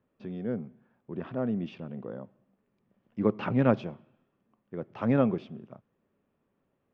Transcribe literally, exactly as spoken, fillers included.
증인은 우리 하나님이시라는 거예요. 이거 당연하죠. 이거 당연한 것입니다.